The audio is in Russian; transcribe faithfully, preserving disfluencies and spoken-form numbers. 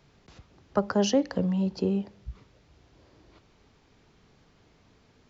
покажи комедии